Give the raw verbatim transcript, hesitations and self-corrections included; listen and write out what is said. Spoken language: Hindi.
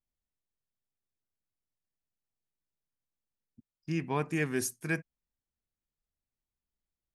जी बहुत ही विस्तृत।